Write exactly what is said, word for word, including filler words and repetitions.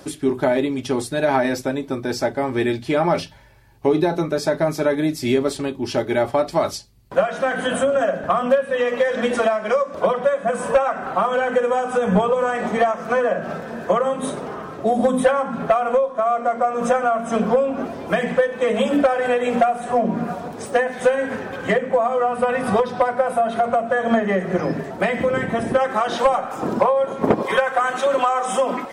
Սփյուռքահայերի միջոցները Հայաստանի տնտեսական վերելքի համար։ Հույդա տնտեսական ծրագրից ևս մեկ ուշագրավ հատված։ Դաշնակցությունը հանդես է եկել մի ծրագրով, որտեղ հստակ ամրագրված են բոլոր այն թիրախները, որոնց ուղղությամբ տարվող քաղաքականության արդյունքում մենք պետք է հինգ տարիների ընթացքում ստեղծենք երկու հարյուր հազարից ոչ պակաս աշխատատեղ մեր երկրում։ Մենք ունենք հստակ հաշվարկ, որ յուրաքանչյուր մարզում